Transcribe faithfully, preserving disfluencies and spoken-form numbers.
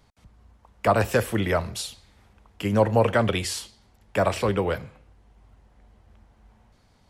Gareth F Williams, Gaynor Morgan Rhys, Gareth Lloyd Owen.